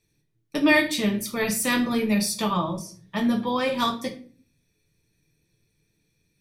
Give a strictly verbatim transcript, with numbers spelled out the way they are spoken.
The merchants were assembling their stalls, and the boy helped